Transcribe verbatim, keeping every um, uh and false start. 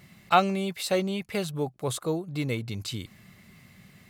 आंनि फिसायनि फेसबुक पस्टखौ दिनै दिन्थि।